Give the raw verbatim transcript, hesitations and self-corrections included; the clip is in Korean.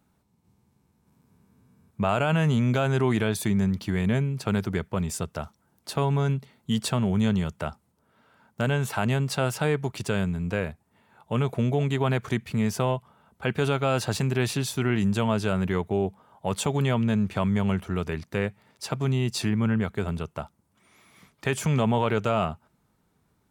말하는 인간으로 일할 수 있는 기회는 전에도 몇 번 있었다. 처음은 이천오 년이었다. 나는 사 년차 사회부 기자였는데 어느 공공기관의 브리핑에서 발표자가 자신들의 실수를 인정하지 않으려고 어처구니 없는 변명을 둘러댈 때 차분히 질문을 몇 개 던졌다. 대충 넘어가려다